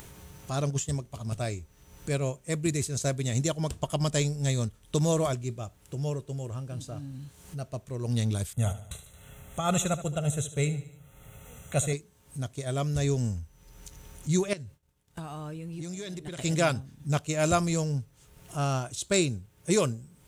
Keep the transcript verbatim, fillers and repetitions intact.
Parang gusto niya magpakamatay. Pero everyday sinasabi niya, hindi ako magpakamatay ngayon. Tomorrow I'll give up. Tomorrow, tomorrow. Hanggang sa mm-hmm. napaprolong niya yung life niya. Paano siya napunta ngayon sa Spain? Kasi nakialam na yung U N. Oo, yung U N. Yung U N di pinakinggan. Nakialam yung uh, Spain. Ayun,